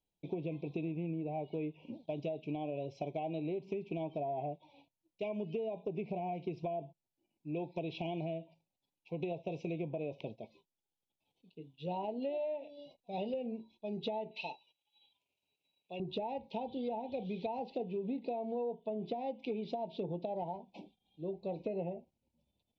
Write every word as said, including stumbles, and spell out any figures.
कोई जनप्रतिनिधि नहीं रहा, कोई पंचायत चुनाव लड़ा, सरकार ने लेट से ही चुनाव कराया है। क्या मुद्दे आपको दिख रहा है कि इस बार लोग परेशान हैं, छोटे स्तर से लेकर बड़े स्तर तक? जाले पहले पंचायत था, पंचायत था तो यहाँ का विकास का जो भी काम हो वो पंचायत के हिसाब से होता रहा, लोग करते रहे।